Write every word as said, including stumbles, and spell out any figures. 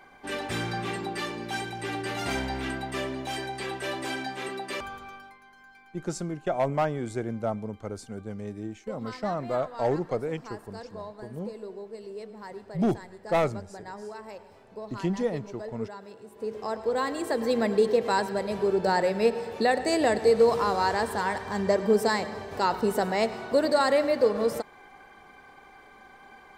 Bir kısım ülke Almanya üzerinden bunun parasını ödemeye değişiyor ama şu anda Avrupa'da en çok konuşulan konu bu, gaz meselesi. İkinci en çok konuşulan और पुरानी सब्जी मंडी के पास बने गुरुद्वारे में लड़ते लड़ते दो आवारा सांड अंदर घुस आए। काफी समय गुरुद्वारे में दोनों